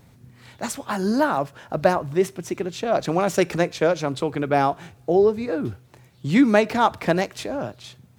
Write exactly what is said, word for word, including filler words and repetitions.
That's what I love about this particular church. And when I say Connect Church, I'm talking about all of you. You make up Connect Church.